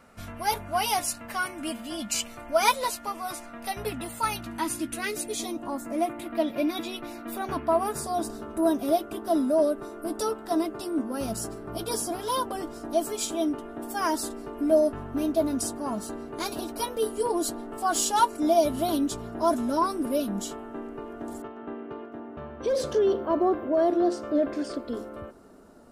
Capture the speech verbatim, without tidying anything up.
where wires can't be reached. Wireless powers can be defined as the transmission of electrical energy from a power source to an electrical load without connecting wires. It is reliable, efficient, fast, low maintenance cost, and it can be used for short range or long range. History about wireless electricity.